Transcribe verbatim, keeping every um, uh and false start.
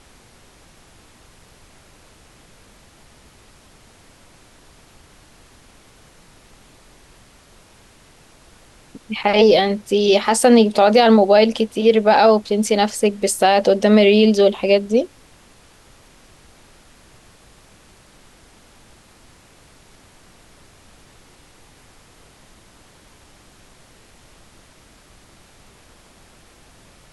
دي حقيقة، انتي حاسة انك بتقعدي على الموبايل كتير بقى وبتنسي نفسك بالساعات قدام الريلز والحاجات دي؟